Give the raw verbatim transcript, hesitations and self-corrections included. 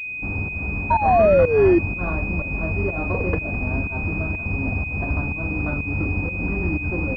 เหมือนครั้งที่แล้วก็เป็นแบบนั้นครับที่มาหาเนี่ยแต่ครั้งมันมันรู้สึกไม่ไม่ดีขึ้นเลย